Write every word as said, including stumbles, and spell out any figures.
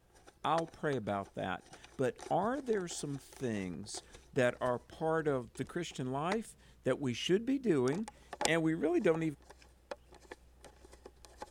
I'll pray about that. But are there some things that are part of the Christian life that we should be doing, and we really don't even